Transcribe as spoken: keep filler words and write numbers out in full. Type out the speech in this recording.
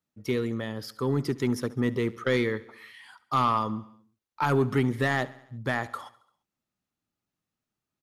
daily mass, going to things like midday prayer, um, I would bring that back